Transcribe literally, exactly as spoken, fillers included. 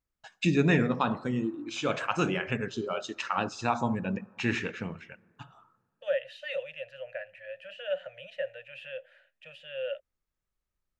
具体的内容的话，你可以需要查字典，甚至是要去查其他方面的内知识，是不是？对，是有一点这种感觉，就是很明显的，就是就是。